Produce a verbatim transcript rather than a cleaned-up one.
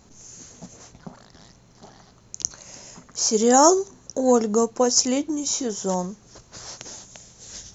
сериал ольга последний сезон